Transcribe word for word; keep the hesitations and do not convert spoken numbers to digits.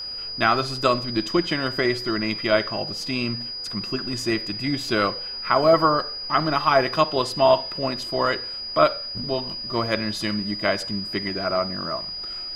Now this is done through the Twitch interface through an A P I call to Steam. It's completely safe to do so. However, I'm going to hide a couple of small points for it, but we'll go ahead and assume that you guys can figure that out on your own.